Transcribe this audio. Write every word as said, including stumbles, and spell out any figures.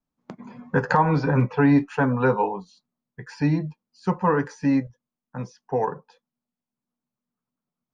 It comes in three trim levels: Exceed, Super Exceed, and Sport.